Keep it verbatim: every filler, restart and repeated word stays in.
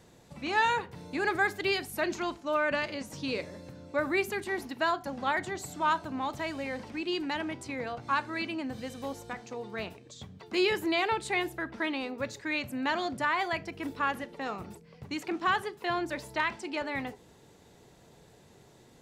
Fear, University of Central Florida is here, where researchers developed a larger swath of multi-layer three D metamaterial operating in the visible spectral range. They use nanotransfer printing, which creates metal dielectric composite films. These composite films are stacked together in a